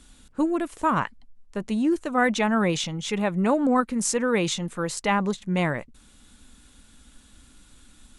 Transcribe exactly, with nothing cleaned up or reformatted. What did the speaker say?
Who would have thought that the youth of our generation should have no more consideration for established merit?